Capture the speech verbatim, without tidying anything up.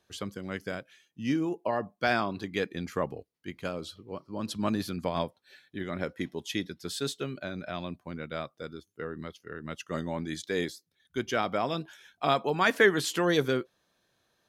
or something like that, you are bound to get in trouble, because once money's involved, you're going to have people cheat at the system. And Alan pointed out that is very much, very much going on these days. Good job, Alan. Uh, well, my favorite story of the